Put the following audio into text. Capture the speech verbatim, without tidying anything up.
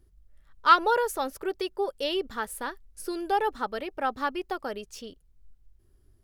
ଆମର ସଂସ୍କୃତିକୁ ଏଇ ଭାଷା ସୁନ୍ଦର ଭାବରେ ପ୍ରଭାବିତ କରିଛି ।